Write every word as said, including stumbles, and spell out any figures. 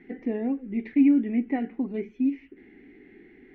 Du trio de metal progressif